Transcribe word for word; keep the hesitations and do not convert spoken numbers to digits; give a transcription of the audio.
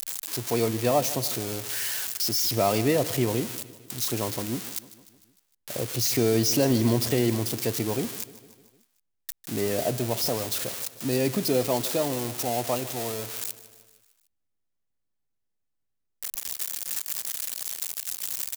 Pour Oliveira, je pense que c'est ce qui va arriver, a priori, de ce que j'ai entendu. Euh, puisque Islam, il montrait, il montrait de catégorie. Mais hâte de voir ça, ouais, en tout cas. Mais écoute, euh, en tout cas, on pourra en reparler pour... Euh...